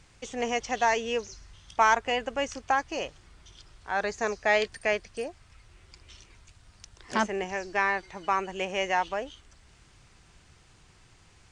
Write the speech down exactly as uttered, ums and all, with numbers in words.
इसने है छदा ये पार कर दे सुता के और ऐसा काट काट के इसने है गांठ बांध ले है जाबे